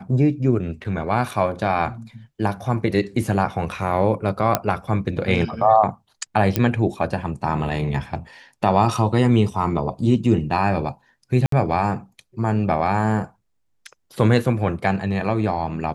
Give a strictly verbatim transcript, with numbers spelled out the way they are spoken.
ยืดหยุ่นถึงแม้ว่าเขาจะรักความเป็นอิสระของเขาแล้วก็รักความเป็นตัวเออืงแล้วก็มอะไรที่มันถูกเขาจะทำตามอะไรอย่างเงี้ยครับแต่ว่าเขาก็ยังมีความแบบว่ายืดหยุ่นได้แบบว่าเฮ้ยถ้าแบบว่ามันแบบว่าสมเหตุสมผลกันอันเนี้ยเรายอมเรา